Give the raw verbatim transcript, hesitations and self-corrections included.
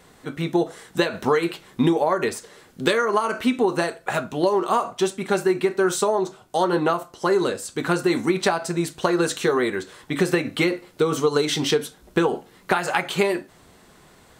The people that break new artists. There are a lot of people that have blown up just because they get their songs on enough playlists, because they reach out to these playlist curators, because they get those relationships built. Guys, I can't